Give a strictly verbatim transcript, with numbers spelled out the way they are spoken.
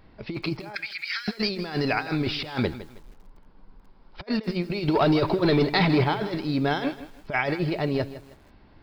في كتابه بهذا الإيمان العام الشامل. فالذي يريد أن يكون من أهل هذا الإيمان فعليه أن